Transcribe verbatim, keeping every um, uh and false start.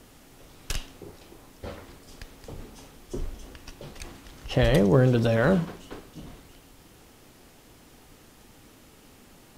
Okay, we're into there.